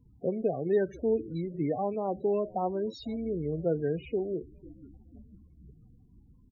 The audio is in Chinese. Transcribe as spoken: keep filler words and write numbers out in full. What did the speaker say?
本表列出以里奥纳多·达文西命名的人事物。